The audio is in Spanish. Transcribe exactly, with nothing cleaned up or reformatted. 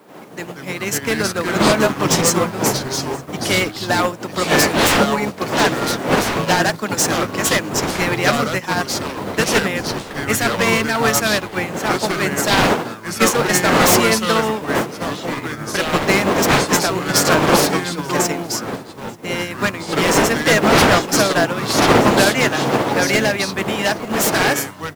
de mujeres que los logros no hablan por sí solos y que la autopromoción es muy importante, dar a conocer lo que hacemos y que deberíamos dejar de tener esa pena o esa vergüenza o pensar que eso estamos siendo prepotentes porque estamos mostrando lo que hacemos. Eh, bueno, y ese es el tema que vamos a hablar hoy con Gabriela. Gabriela, bienvenida, ¿cómo estás?